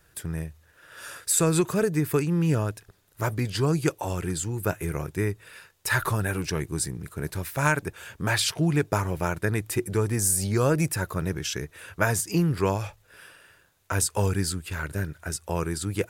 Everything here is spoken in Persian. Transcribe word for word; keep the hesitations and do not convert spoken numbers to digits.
تونه. سازوکار دفاعی میاد و به جای آرزو و اراده تکانه رو جایگزین میکنه تا فرد مشغول برآوردن تعداد زیادی تکانه بشه و از این راه از آرزو کردن، از آرزوی